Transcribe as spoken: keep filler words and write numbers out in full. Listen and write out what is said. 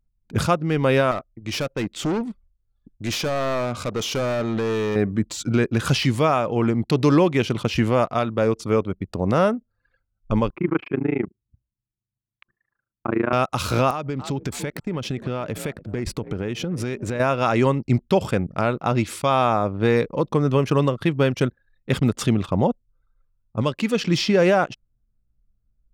אחד מהם היה גישת העיצוב, גישה חדשה לביצ... לחשיבה או למתודולוגיה של חשיבה על בעיות צבאיות ופתרונן. המרכיב השני היה הכרעה באמצעות אפקטים, מה שנקרא Effect-Based Operation. זה, זה היה רעיון עם תוכן על עריפה ועוד כל מיני דברים שלא נרחיב בהם של איך מנצחים מלחמות. המרכיב השלישי היה